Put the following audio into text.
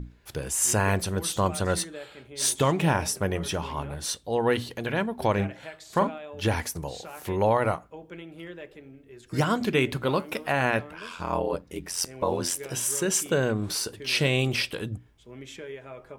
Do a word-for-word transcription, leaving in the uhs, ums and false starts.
of the SANS Internet Storm Center's Stormcast. My name is Johannes Ulrich, and today I'm recording from Jacksonville, Florida. Jan today took a look at how exposed systems changed